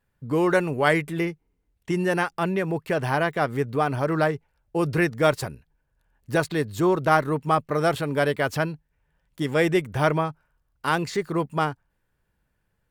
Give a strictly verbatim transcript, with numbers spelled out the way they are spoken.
Gordon व्हाइटले तिनजना अन्य मुख्यधाराका विद्वानहरूलाई उद्धृत गर्छन् जसले जोरदार रूपमा प्रदर्शन गरेका छन् कि वैदिक धर्म आंशिक रूपमा